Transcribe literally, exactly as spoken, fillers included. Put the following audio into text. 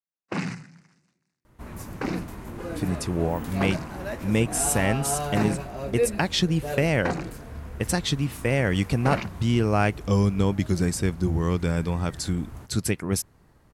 Infinity War made makes sense, and is it's actually fair. It's actually fair. You cannot be like, oh no, because I saved the world, I don't have to to take risks.